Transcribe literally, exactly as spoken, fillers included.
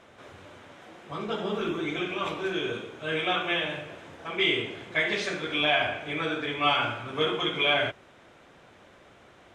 வந்தபோது எங்களுக்கெல்லாம் வந்து எல்லாருமே தம்பி கன்ஜெஷன் இருக்குல்ல, என்னது தெரியுமா, இந்த வெறுப்பு இருக்குல்ல,